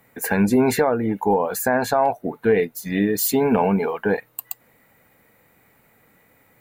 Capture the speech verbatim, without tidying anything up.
曾经效力过三商虎队及兴农牛队。